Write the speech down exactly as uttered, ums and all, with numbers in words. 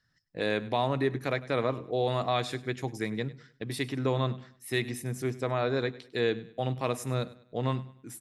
E, Banu diye bir karakter var. O ona aşık ve çok zengin. E, bir şekilde onun sevgisini suistimal ederek e, onun parasını, onun